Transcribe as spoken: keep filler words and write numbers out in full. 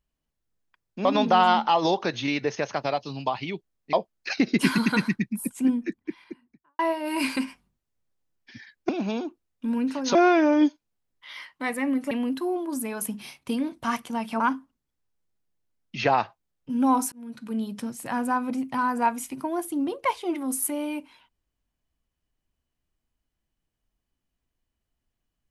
Pra não dar Hum, a louca de descer as cataratas num barril. Igual. sim. É Uhum. muito Só- legal. Ai, ai. Mas é muito, é muito museu, assim. Tem um parque lá que é lá. Já. Nossa, muito bonito. As árvores, as aves ficam assim, bem pertinho de você.